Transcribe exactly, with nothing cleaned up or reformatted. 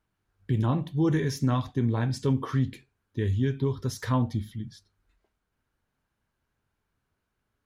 Benannt wurde es nach dem Limestone Creek, der hier durch das County fließt.